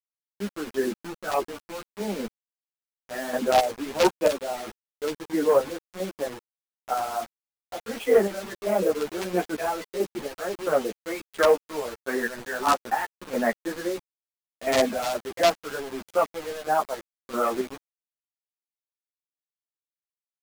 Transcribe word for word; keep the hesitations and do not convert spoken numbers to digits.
Super Series twenty fourteen. And uh, we hope that uh, those of you who are listening can uh, appreciate and understand that we're doing this without a safety net right here on the trade show floor. So you're going to hear lots of action and activity. And uh, the guests are going to be something in and out like uh, we